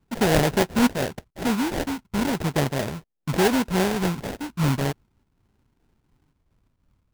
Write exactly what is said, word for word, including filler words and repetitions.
Forever Comfort. Are you having dinner together? Dirty Pair Number